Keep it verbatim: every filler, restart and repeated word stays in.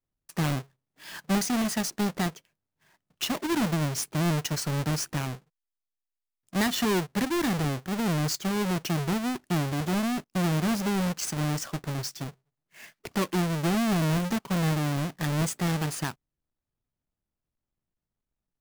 Staň, musíme sa spýtať, čo urobím s tým, čo som dostal. Našou prvoradou povinnosťou voči Bohu i ľuďom je rozvíjať svoje schopnosti. Kto ich denne nedokonaluje a nestáva sa